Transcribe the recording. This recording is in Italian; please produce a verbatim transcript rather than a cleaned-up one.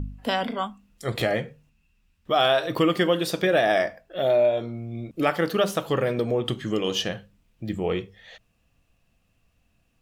Terra. Ok. Beh, quello che voglio sapere è um, la creatura sta correndo molto più veloce di voi.